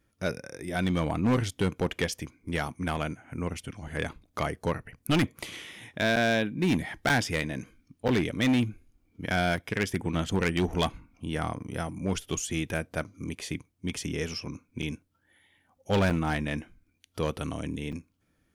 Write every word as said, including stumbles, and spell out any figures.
ja nimenomaan nuorisotyön podcasti, ja minä olen nuorisotyön ohjaaja Kai Korpi. No niin, äh, niin, pääsiäinen oli ja meni, äh, kristikunnan suuri juhla, ja, ja muistutus siitä, että miksi, miksi Jeesus on niin olennainen tuota noin, niin,